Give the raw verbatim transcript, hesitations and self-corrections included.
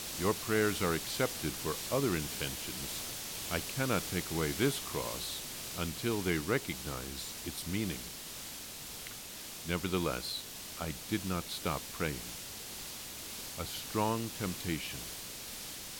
Your prayers are accepted for other intentions. I cannot take away this cross until they recognize its meaning." Nevertheless, I did not stop praying. A strong temptation,